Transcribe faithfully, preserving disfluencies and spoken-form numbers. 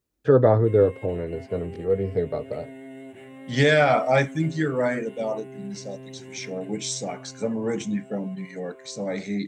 Sure about who their opponent is going to be. What do you think about that? Yeah, I think you're right about it being the Celtics for sure, which sucks because I'm originally from New York, so I hate